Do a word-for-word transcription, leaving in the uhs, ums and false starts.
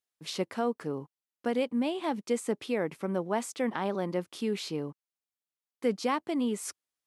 Shikoku, but it may have disappeared from the western island of Kyushu. The Japanese